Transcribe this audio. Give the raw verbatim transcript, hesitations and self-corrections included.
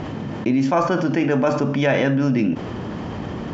It is faster to take the bus to P I L Building.